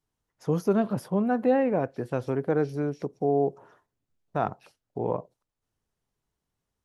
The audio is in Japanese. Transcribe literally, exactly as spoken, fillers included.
そうするとなんかそんな出会いがあってさ、それからずっとこう、さ、こ